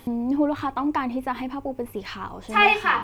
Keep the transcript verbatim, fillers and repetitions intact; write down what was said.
คุณลูกค้าต้องการที่จะให้ผ้าปูเป็นสีขาวใช่ไหมใช่ค่ะ